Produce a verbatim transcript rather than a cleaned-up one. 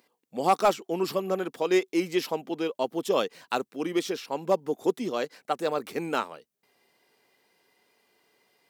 মহাকাশ অনুসন্ধানের ফলে এই যে সম্পদের অপচয় আর পরিবেশের সম্ভাব্য ক্ষতি হয়, তাতে আমার ঘেন্না হয়।